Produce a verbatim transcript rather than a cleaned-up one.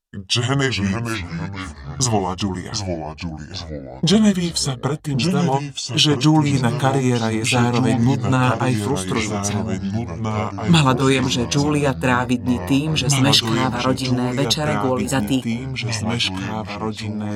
Genevieve, zvolá Julia. Genevieve sa predtým zdalo, že Juliina kariéra je zároveň nudná aj frustrujúca. Mala dojem, že Julia trávi dni tým, že zmeškáva rodinné večere kvôli zatýkaniu.